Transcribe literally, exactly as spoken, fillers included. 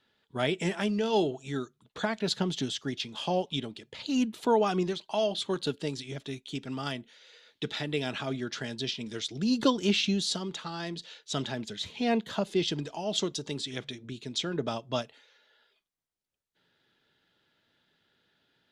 right? And I know your practice comes to a screeching halt. You don't get paid for a while. I mean, there's all sorts of things that you have to keep in mind depending on how you're transitioning. There's legal issues sometimes, sometimes there's handcuff issues. I mean, all sorts of things that you have to be concerned about. But